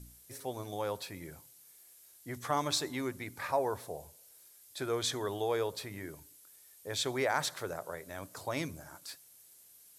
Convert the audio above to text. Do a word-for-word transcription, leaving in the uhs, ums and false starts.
faithful and loyal to you. You promised that you would be powerful to those who are loyal to you. And so we ask for that right now, claim that.